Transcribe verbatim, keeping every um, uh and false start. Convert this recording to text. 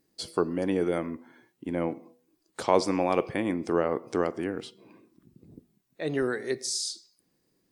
for many of them, you know, caused them a lot of pain throughout throughout the years. And you're, it's,